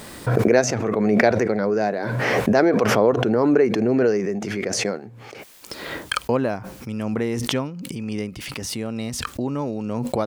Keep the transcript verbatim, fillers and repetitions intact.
Gracias por comunicarte con Audara. Dame por favor tu nombre y tu número de identificación. Hola, mi nombre es John y mi identificación es uno uno cuatro.